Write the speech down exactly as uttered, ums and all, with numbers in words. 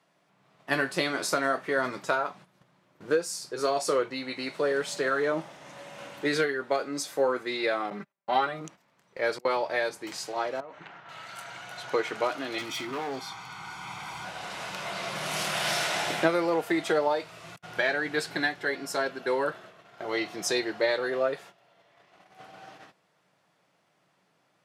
entertainment center up here on the top. This is also a D V D player stereo. These are your buttons for the um, awning as well as the slide out. Just push a button and in she rolls. Another little feature I like, battery disconnect right inside the door. That way you can save your battery life.